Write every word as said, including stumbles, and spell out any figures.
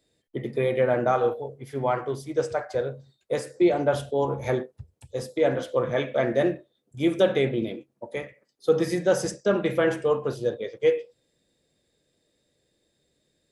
it created and all. If you want to see the structure, sp underscore help, sp underscore help, and then give the table name. Okay. So this is the system defined stored procedure case. Okay.